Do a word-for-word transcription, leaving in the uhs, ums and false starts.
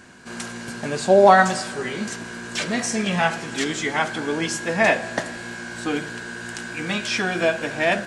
And this whole arm is free. The next thing you have to do is you have to release the head. So you make sure that the head